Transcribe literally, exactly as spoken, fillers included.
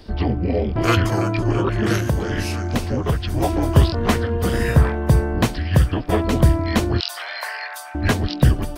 The wall echoed where he lay. Before I drew up August night and day. With the end of my warning, it was there. It was there with